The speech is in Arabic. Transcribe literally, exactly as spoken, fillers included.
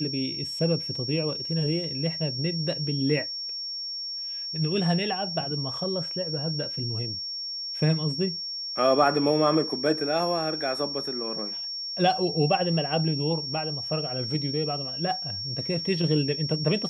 اللي بي السبب في تضييع وقتنا دي اللي احنا بنبدأ باللعب، نقول هنلعب بعد ما اخلص لعبة هبدأ في المهم. فاهم قصدي؟ اه، بعد ما اقوم اعمل كوبايه القهوه هرجع اظبط اللي ورايا. لا و- وبعد ما العب لي دور، بعد ما اتفرج على الفيديو ده، بعد ما لا انت كده بتشغل انت. طب انت